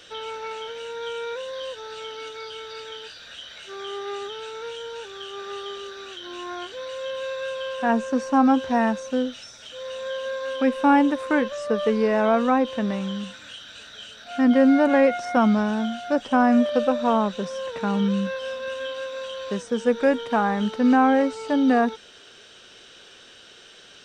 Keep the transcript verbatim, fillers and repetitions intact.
As the summer passes, we find the fruits of the year are ripening, and in the late summer the time for the harvest comes. This is a good time to nourish and nurture